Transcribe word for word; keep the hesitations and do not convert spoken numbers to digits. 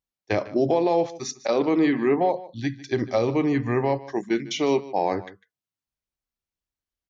Der Oberlauf des Albany River liegt im Albany River Provincial Park.